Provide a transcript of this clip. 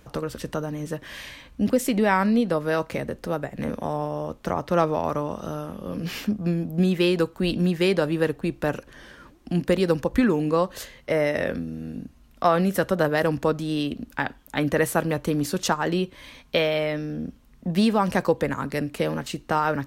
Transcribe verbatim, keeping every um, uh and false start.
con la società danese. In questi due anni dove ok, ho detto va bene, ho trovato lavoro, uh, mi vedo qui, mi vedo a vivere qui per un periodo un po' più lungo, ehm, ho iniziato ad avere un po' di eh, a interessarmi a temi sociali e vivo anche a Copenaghen, che è una città, una